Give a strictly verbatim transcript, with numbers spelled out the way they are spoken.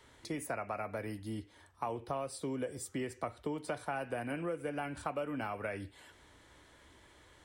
چې سره برابرېږي او تاسو له اس پی اس پښتو څخه د نن ورځې لاند خبرونه اورئ.